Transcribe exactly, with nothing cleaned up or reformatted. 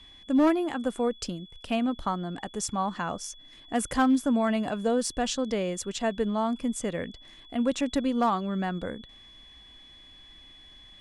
The morning of the fourteenth came upon them at the small house, as comes the morning of those special days which have been long considered, and which are to be long remembered.